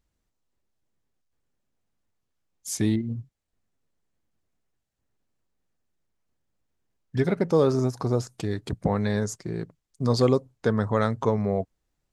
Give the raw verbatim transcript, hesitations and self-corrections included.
Sí, yo creo que todas esas cosas que, que pones, que no solo te mejoran como